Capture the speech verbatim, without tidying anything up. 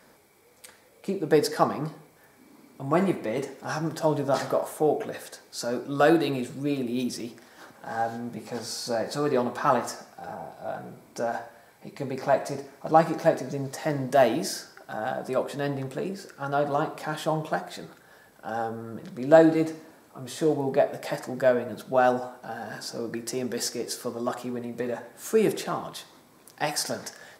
Keep the bids coming, and when you bid, I haven't told you that I've got a forklift, so loading is really easy um, because uh, it's already on a pallet uh, and uh, it can be collected. I'd like it collected within ten days, uh, the auction ending please, and I'd like cash on collection. Um, it'll be loaded. I'm sure we'll get the kettle going as well, uh, so it'll be tea and biscuits for the lucky winning bidder, free of charge. Excellent.